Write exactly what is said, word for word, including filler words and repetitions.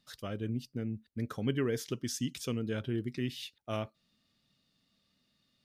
war der nicht einen, einen Comedy-Wrestler besiegt, sondern der hat halt wirklich äh,